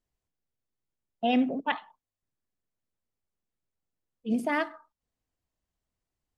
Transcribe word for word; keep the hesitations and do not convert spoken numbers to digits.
Em cũng vậy. Chính xác.